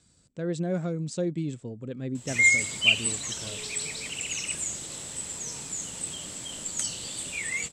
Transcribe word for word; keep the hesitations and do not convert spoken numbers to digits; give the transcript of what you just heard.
There is no home so beautiful, but it may be devastated by the awful curse.